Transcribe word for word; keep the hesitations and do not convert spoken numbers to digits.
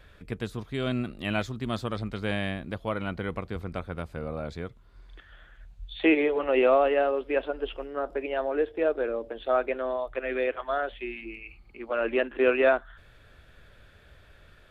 Que te surgió en, en las últimas horas antes de, de jugar el anterior partido frente al Getafe, ¿verdad, Asier? Sí, bueno, llevaba ya dos días antes con una pequeña molestia, pero pensaba que no que no iba a ir a más y, y bueno, el día anterior ya